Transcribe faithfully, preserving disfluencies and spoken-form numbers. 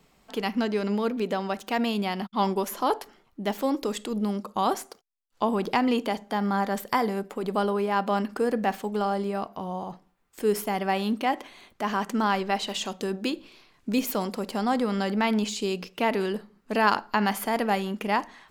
akinek nagyon morbidan vagy keményen hangozhat, de fontos tudnunk azt, ahogy említettem már az előbb, hogy valójában körbefoglalja a főszerveinket, tehát máj, vese, stb. Viszont, hogyha nagyon nagy mennyiség kerül rá eme szerveinkre,